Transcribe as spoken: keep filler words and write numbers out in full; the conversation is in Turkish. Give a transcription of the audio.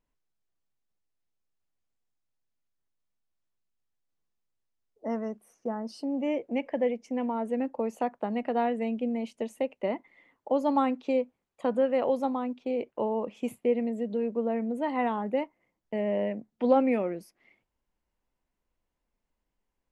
Evet, yani, şimdi ne kadar içine malzeme koysak da, ne kadar zenginleştirsek de o zamanki tadı ve o zamanki o hislerimizi, duygularımızı herhâlde, eee, bulamıyoruz.